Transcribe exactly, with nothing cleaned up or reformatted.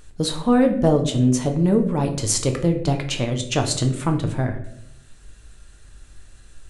Those horrid Belgians had no right to stick their deck chairs just in front of her.